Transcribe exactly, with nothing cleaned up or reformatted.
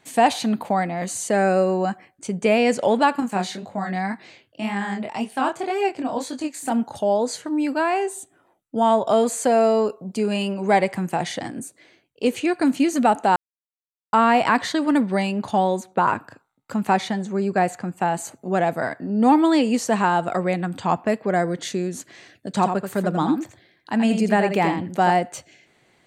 Fashion Corner. So today is all back on Fashion Corner, and I thought today I can also take some calls from you guys while also doing Reddit confessions. If you're confused about that, I actually want to bring calls back, confessions where you guys confess whatever. Normally I used to have a random topic where I would choose the topic, topic for, for the, the month. month. I may, I may do, do that, that again, again but